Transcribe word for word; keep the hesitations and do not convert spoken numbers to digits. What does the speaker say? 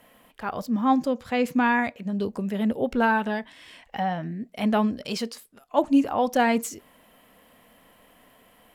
Ik hou altijd mijn hand op, geef maar. En dan doe ik hem weer in de oplader. Um, en dan is het ook niet altijd